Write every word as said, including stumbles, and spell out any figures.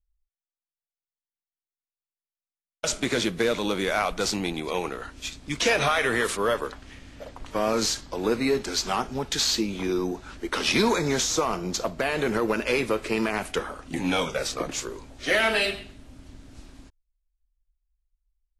Just because you bailed Olivia out doesn't mean you own her. You can't hide her here forever. Buzz, Olivia does not want to see you because you and your sons abandoned her when Ava came after her. You know that's not true. Jeremy!